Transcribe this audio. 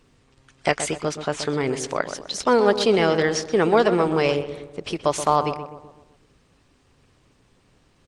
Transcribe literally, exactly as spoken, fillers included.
x equals plus or minus four. So just want to let you know there's, you know, more than one way that people solve